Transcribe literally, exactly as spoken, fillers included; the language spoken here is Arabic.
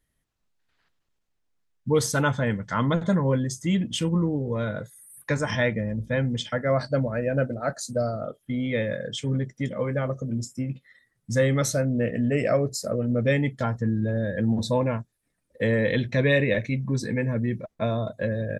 بص انا فاهمك عامه. هو الستيل شغله آه، في كذا حاجه يعني، فاهم؟ مش حاجه واحده معينه، بالعكس ده في آه، شغل كتير قوي له علاقه بالستيل. زي مثلا اللاي اوتس او المباني بتاعت ال- المصانع. آه، الكباري اكيد جزء منها بيبقى